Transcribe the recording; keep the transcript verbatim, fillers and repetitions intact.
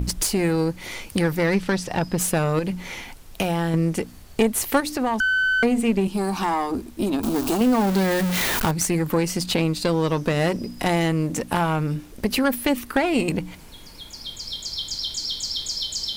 to your very first episode. And it's, first of all, crazy to hear how, you know, you're getting older. Obviously, your voice has changed a little bit. And, um, but you were fifth grade.